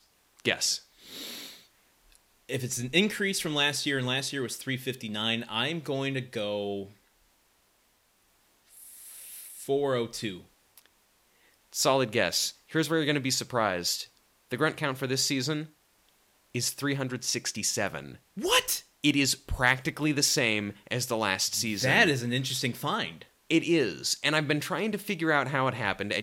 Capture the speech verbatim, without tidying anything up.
Guess. If it's an increase from last year, and last year was three fifty-nine, I'm going to go four oh two. Solid guess. Here's where you're going to be surprised. The grunt count for this season is three hundred sixty-seven. What? It is practically the same as the last season. That is an interesting find. It is, and I've been trying to figure out how it happened.